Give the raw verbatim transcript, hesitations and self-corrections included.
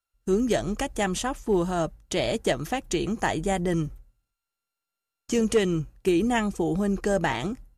hướng dẫn cách chăm sóc phù hợp trẻ chậm phát triển tại gia đình. Chương trình Kỹ năng phụ huynh cơ bản